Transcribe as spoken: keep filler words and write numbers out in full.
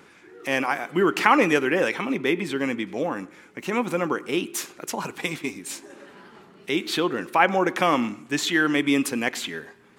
And I, we were counting the other day, like, how many babies are going to be born? I came up with the number eight. That's a lot of babies. Eight children. Five more to come this year, maybe into next year.